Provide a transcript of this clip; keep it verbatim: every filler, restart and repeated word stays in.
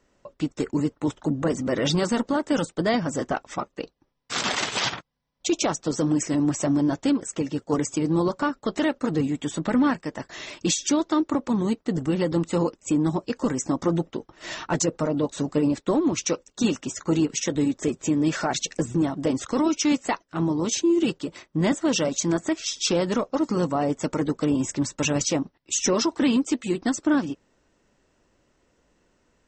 Піти у відпустку без збереження зарплати розповідає газета «Факти». Чи часто замислюємося ми над тим, скільки користі від молока, котре продають у супермаркетах, і що там пропонують під виглядом цього цінного і корисного продукту? Адже парадокс в Україні в тому, що кількість корів, що дають цей цінний харч, з дня в день скорочується, а молочні ріки, незважаючи на це, щедро розливаються перед українським споживачем. Що ж українці п'ють насправді?